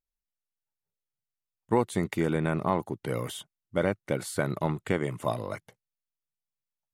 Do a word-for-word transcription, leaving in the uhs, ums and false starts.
Ruotsinkielinen alkuteos Berättelsen om Kevinfallet.